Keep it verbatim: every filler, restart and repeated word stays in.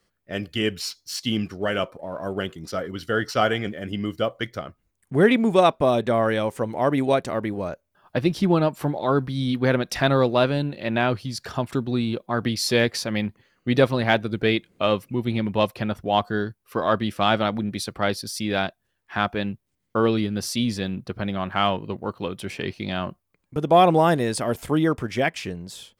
and Gibbs steamed right up our, our rankings. Uh, it was very exciting, and, and he moved up big time. Where did he move up, uh, Dario, from R B what to R B what? I think he went up from R B, we had him at ten or eleven, and now he's comfortably R B six. I mean, we definitely had the debate of moving him above Kenneth Walker for R B five, and I wouldn't be surprised to see that happen early in the season, depending on how the workloads are shaking out. But the bottom line is our three-year projections